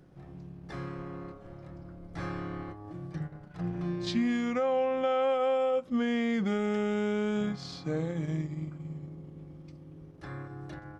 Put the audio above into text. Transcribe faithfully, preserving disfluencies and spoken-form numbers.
You don't love me the same.